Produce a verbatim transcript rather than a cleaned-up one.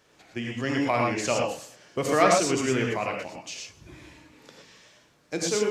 that you bring upon yourself. But for us, it was really a product launch. And so